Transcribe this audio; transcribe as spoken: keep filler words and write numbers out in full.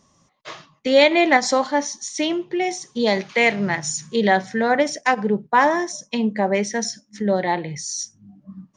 Tiene las hojas simples y alternas, y las flores agrupadas en cabezas florales.